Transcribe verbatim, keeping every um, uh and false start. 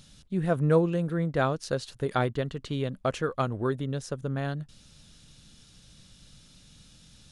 You have no lingering doubts as to the identity and utter unworthiness of the man?